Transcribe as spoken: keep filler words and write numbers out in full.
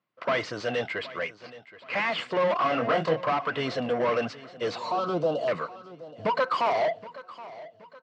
prices and interest rates. Cash flow on rental properties in New Orleans is harder than ever. Book a call